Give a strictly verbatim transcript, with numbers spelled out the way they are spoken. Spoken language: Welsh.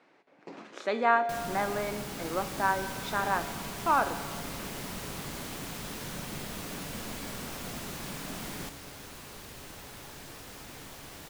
Lleiad, melyn, aelodau, siarad, ffordd.